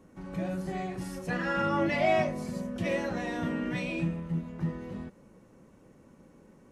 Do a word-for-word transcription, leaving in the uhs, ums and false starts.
'Cause this town is killing